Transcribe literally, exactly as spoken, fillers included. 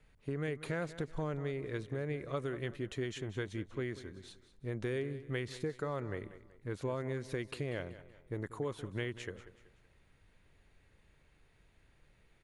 He may cast upon me as many other imputations as he pleases, and they may stick on me as long as they can in the course of nature.